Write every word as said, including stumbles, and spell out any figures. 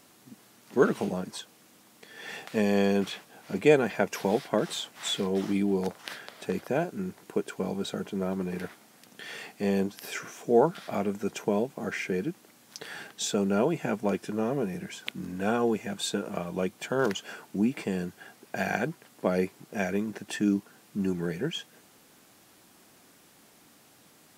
vertical lines. And again, I have twelve parts, so we will take that and put twelve as our denominator. And four out of the twelve are shaded. So now we have like denominators. Now we have uh, like terms. We can add by adding the two numerators.